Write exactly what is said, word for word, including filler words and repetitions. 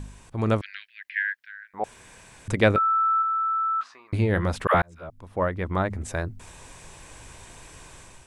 Someone of a nobler character and more together seen here must rise up before I give my consent.